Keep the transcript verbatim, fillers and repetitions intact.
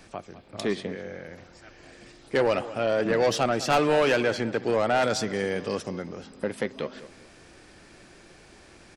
fácil, ¿no? Sí, así sí. Que, que bueno, eh, llegó sano y salvo y al día siguiente pudo ganar, así que todos contentos. Perfecto.